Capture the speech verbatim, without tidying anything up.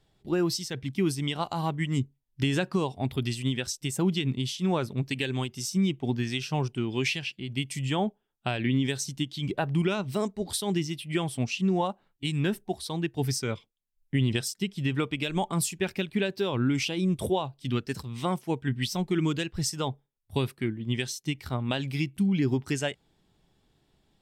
pourrait aussi s'appliquer aux Émirats arabes unis. Des accords entre des universités saoudiennes et chinoises ont également été signés pour des échanges de recherche et d'étudiants. À l'université King Abdullah, vingt pour cent des étudiants sont chinois et neuf pour cent des professeurs. Université qui développe également un supercalculateur, le Shaheen trois, qui doit être vingt fois plus puissant que le modèle précédent. Preuve que l'université craint malgré tout les représailles